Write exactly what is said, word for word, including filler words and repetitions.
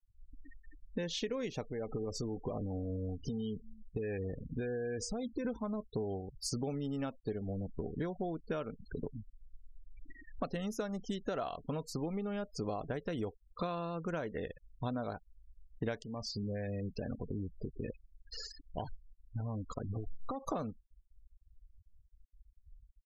で、白い芍薬がすごくあのー、気に入って、で、咲いてる花とつぼみになってるものと両方売ってあるんですけど、まあ、店員さんに聞いたら、このつぼみのやつはだいたいよっかぐらいで花が開きますね、みたいなこと言ってて、あ、なんかよっかかん